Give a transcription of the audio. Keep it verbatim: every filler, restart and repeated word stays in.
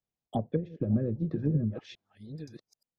Empêche la maladie de venir chez Marie.